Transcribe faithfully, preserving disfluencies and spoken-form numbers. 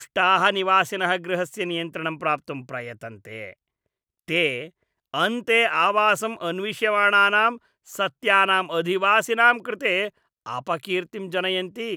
दुष्टाः निवासिनः गृहस्य नियन्त्रणं प्राप्तुं प्रयतन्ते, ते अन्ते आवासम् अन्विष्यमाणानां सत्यानाम् अधिवासिनां कृते अपकीर्तिं जनयन्ति।